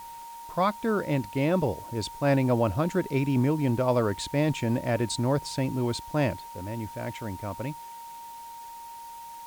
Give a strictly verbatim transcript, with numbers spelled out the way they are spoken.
Procter and Gamble is planning a one hundred eighty million dollars expansion at its North Saint Louis plant, the manufacturing company